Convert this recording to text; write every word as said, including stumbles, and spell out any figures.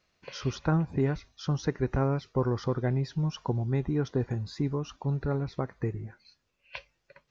Sustancias son secretadas por los organismos como medios defensivos contra las bacterias.